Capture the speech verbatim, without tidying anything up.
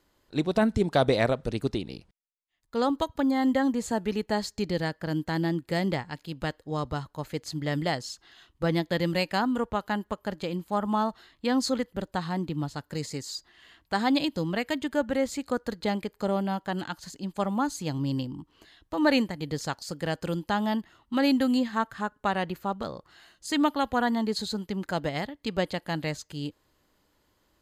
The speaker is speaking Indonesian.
Liputan tim K B R berikut ini. Kelompok penyandang disabilitas didera kerentanan ganda akibat wabah covid sembilan belas. Banyak dari mereka merupakan pekerja informal yang sulit bertahan di masa krisis. Tak hanya itu, mereka juga beresiko terjangkit corona karena akses informasi yang minim. Pemerintah didesak segera turun tangan melindungi hak-hak para difabel. Simak laporan yang disusun tim K B R, dibacakan Reski.